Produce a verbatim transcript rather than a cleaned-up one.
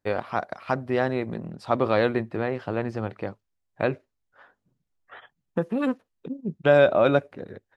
ح- حد يعني من صحابي غير لي انتمائي خلاني زملكاوي. حلو. ده اقول لك